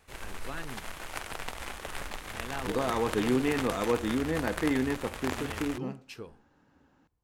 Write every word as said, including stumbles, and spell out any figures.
Albania. Because I was a union, no. I was a union. I pay union subscription fees.